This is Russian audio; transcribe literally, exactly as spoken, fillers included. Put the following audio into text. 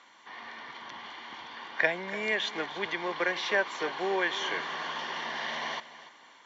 конечно будем обращаться больше